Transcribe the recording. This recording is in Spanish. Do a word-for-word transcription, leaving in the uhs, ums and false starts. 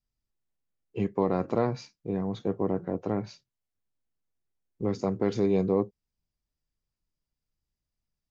Y por atrás, digamos que por acá atrás, lo están persiguiendo